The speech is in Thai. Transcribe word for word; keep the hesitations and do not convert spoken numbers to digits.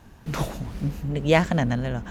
โอ้โฮนึกยากขนาดนั้นเลยเหรอ